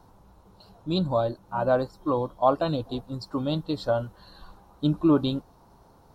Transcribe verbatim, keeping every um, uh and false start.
Meanwhile, others explored alternative instrumentation, including